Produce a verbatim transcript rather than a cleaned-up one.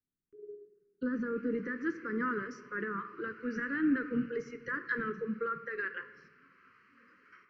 Les autoritats espanyoles, però, l'acusaren de complicitat en el complot de Garraf.